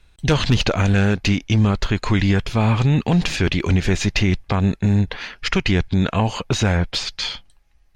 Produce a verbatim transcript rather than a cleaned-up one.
Doch nicht alle, die immatrikuliert waren und für die Universität banden, studierten auch selbst.